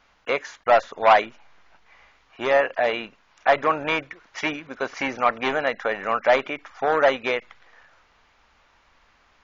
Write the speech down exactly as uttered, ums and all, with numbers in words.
x plus y. Here I I don't need three because three is not given, I, I don't write it. four I get